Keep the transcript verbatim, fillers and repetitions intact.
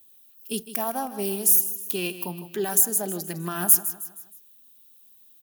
Y cada vez que complaces a los demás,